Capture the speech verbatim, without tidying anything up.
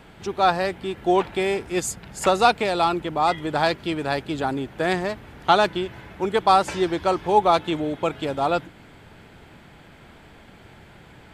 चुका है कि कोर्ट के इस सज़ा के ऐलान के बाद विधायक की विधायकी जानी तय है। हालांकि उनके पास ये विकल्प होगा कि वो ऊपर की अदालत